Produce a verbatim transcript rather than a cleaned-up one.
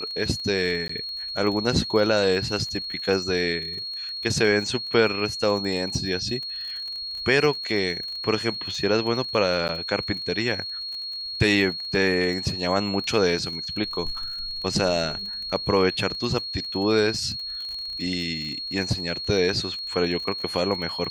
este alguna escuela de esas típicas de que se ven súper estadounidenses y así, pero que, por ejemplo, si eras bueno para carpintería, te, te enseñaban mucho de eso, me explico. O sea, aprovechar tus aptitudes y, y enseñarte de eso, pero yo creo que fue a lo mejor